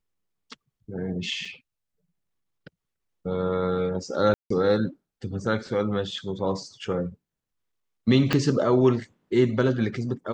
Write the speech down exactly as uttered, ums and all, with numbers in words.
ماشي. أه هسألك سؤال. طب هسألك سؤال مش متوسط شوية. مين كسب أول إيه البلد اللي كسبت